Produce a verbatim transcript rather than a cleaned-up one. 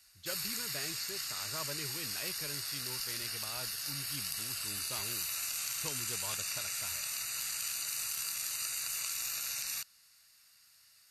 جب بھی میں بینک سے تازہ بنے ہوئے نئے کرنسی نوٹ لینے کے بعد ان کی بو سونگھتا ہوں تو مجھے بہت اچھا لگتا ہے۔